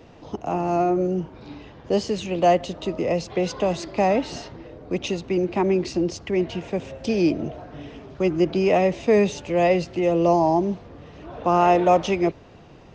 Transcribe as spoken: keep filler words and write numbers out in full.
Um, this is related to the asbestos case, which has been coming since twenty fifteen, when the D A first raised the alarm by lodging a